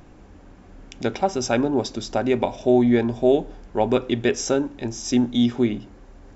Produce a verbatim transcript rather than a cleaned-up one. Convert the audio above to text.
the class assignment was to study about Ho Yuen Hoe Robert Ibbetson and Sim Yi Hui